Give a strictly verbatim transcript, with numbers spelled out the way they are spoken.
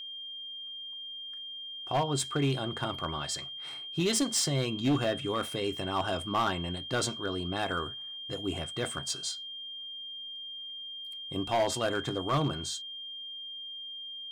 Paul is pretty uncompromising. He isn't saying you have your faith and I'll have mine, and it doesn't really matter that we have differences. In Paul's letter to the Romans,